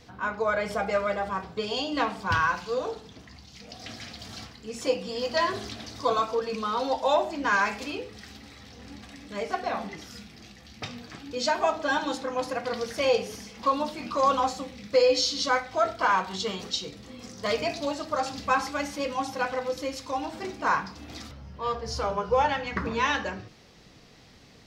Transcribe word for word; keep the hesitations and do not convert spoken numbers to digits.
Agora a Isabel vai lavar bem lavado. Em seguida, coloca o limão ou vinagre. Né, Isabel? E já voltamos para mostrar para vocês como ficou o nosso peixe já cortado, gente. Daí depois o próximo passo vai ser mostrar para vocês como fritar. Ó, pessoal, agora a minha cunhada